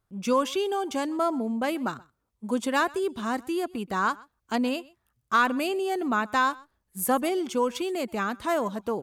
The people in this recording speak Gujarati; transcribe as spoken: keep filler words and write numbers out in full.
જોશીનો જન્મ મુંબઈમાં ગુજરાતી ભારતીય પિતા અને આર્મેનિયન માતા ઝબેલ જોશીને ત્યાં થયો હતો.